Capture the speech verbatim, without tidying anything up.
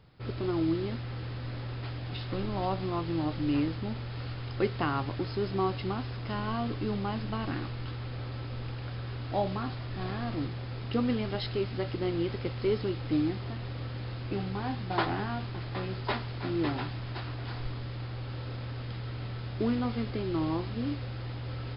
Eu tô na unha. Estou em love, love, love mesmo. Oitava, o seu esmalte mais caro e o mais barato. Ó, o mais caro, que eu me lembro, acho que é esse daqui da Anitta, que é três reais e oitenta centavos. E o mais barato foi esse aqui, ó. um real e noventa e nove centavos.